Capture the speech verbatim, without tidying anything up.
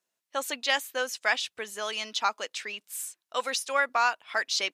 He'll suggest those fresh Brazilian chocolate treats over store-bought, heart-shaped